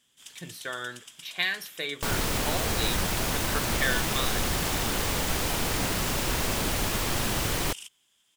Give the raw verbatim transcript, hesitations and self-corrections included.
concerned, chance favors only the prepared mind.